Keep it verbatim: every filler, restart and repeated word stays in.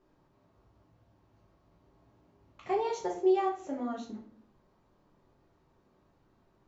конечно смеяться можно